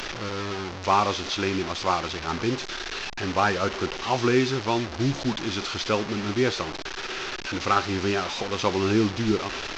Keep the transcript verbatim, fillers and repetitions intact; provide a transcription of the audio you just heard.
uh, waar als het selenium als het ware zich aan bindt. En waar je uit kunt aflezen van hoe goed is het gesteld met mijn weerstand. En dan vraag je je van ja, god, dat zal wel een heel duur